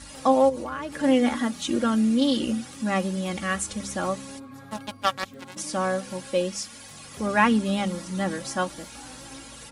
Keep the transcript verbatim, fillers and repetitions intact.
Oh, why couldn't it have chewed on me? Raggedy Ann asked herself, with a sorrowful face, for Raggedy Ann was never selfish.